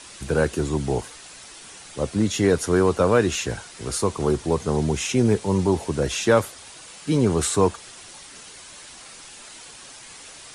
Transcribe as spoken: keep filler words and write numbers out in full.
в драке зубов. В отличие от своего товарища, высокого и плотного мужчины, он был худощав и невысок,